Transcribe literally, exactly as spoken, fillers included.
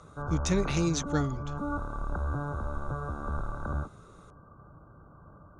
Lieutenant Haynes groaned.